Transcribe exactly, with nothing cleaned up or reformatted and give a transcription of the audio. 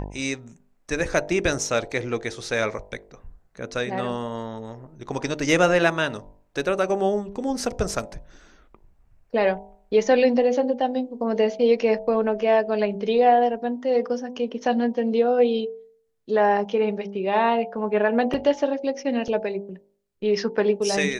Y te deja a ti pensar qué es lo que sucede al respecto. ¿Cachai? Claro. No, como que no te lleva de la mano. Te trata como un, como un ser pensante. Claro, y eso es lo interesante también, como te decía yo, que después uno queda con la intriga de repente de cosas que quizás no entendió y las quiere investigar, es como que realmente te hace reflexionar la película y sus películas en Sí,